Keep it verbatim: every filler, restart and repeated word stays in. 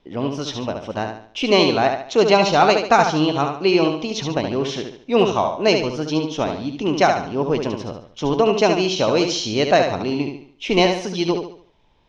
融资成本负担。去年以来，浙江辖内大型银行利用低成本优势，用好内部资金转移定价等优惠政策，主动降低小微企业贷款利率。去年四季度，